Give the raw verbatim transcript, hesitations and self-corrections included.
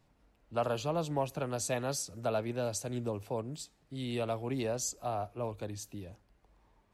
Les rajoles mostren escenes de la vida de Sant Ildefons i al·legories a l'Eucaristia.